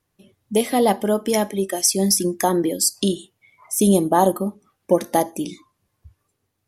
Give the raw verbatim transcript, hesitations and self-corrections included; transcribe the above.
Deja la propia aplicación sin cambios y, sin embargo, portátil.